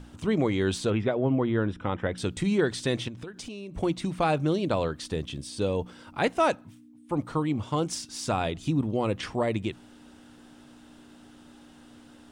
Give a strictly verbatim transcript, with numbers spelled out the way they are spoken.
three more years. So he's got one more year in his contract. So two-year extension, thirteen point two five million dollars extension. So I thought from Kareem Hunt's side, he would want to try to get